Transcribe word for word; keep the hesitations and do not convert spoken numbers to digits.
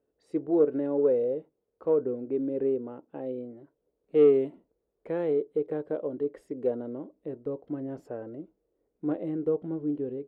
Sibuor ne oweye ka odong' gi mirima ahinya. Ee, kae e kaka ondik siganano e dhok manyasani, ma en dhok mawinjore